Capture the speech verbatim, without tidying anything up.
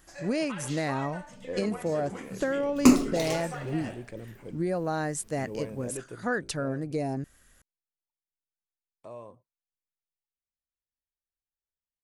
Wigs now, in for a thoroughly bad week, realized that it was her turn again. Oh.